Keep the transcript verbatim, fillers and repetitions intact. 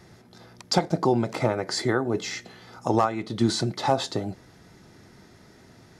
technical mechanics here which allow you to do some testing.